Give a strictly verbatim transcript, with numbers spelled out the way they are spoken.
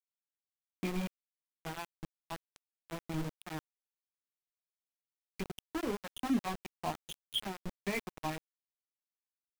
It's true that some body parts sound very white